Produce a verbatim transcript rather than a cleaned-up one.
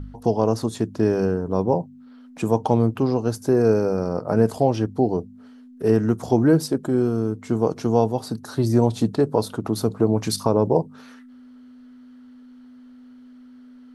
rapport à la société euh, là-bas, tu vas quand même toujours rester euh, un étranger pour eux. Et le problème, c'est que tu vas, tu vas avoir cette crise d'identité parce que tout simplement, tu seras là-bas.